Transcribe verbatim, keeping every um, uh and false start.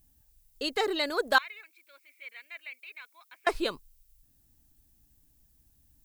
ఇతరులను దారిలోంచి తోసేసే రన్నర్లంటే నాకు అసహ్యం.